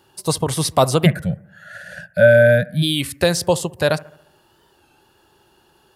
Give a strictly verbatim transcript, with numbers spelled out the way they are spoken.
to po prostu spadł z obiektu. I w ten sposób teraz